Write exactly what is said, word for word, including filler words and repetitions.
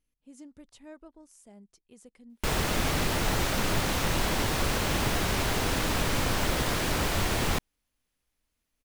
His imperturbable scent is a confusing...